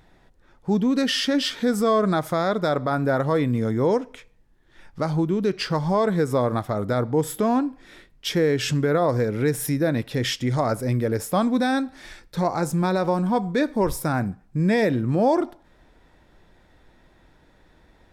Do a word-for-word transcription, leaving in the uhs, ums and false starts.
حدود شش هزار نفر در بندرهای نیویورک و حدود چهار هزار نفر در بوستون چشم به راه رسیدن کشتی ها از انگلستان بودند تا از ملوان ها بپرسن نل مرد